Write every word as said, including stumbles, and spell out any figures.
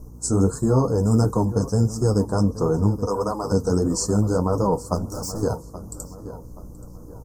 Surgió en una competencia de canto en un programa de televisión llamado Fantasía.